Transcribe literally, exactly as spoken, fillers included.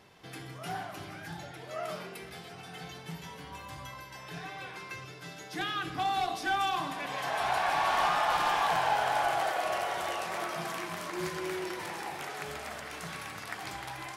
John Paul Jones!